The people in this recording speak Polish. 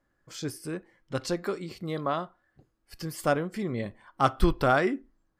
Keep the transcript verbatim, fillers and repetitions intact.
wszyscy, dlaczego ich nie ma w tym starym filmie. A tutaj